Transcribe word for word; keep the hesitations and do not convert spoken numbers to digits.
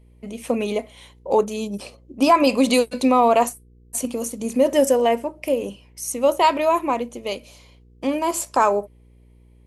de família ou de, de amigos de última hora, assim que você diz, meu Deus, eu levo o quê? Se você abrir o armário e tiver um Nescau